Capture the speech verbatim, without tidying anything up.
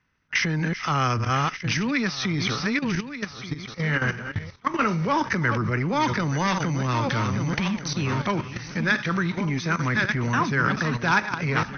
Of uh, Julius Caesar. Julius Caesar. And I want to welcome everybody. Welcome, welcome, welcome. Thank you. Oh, and that number, you can use that mic if you want. Oh, there. Okay. Oh, that, yeah.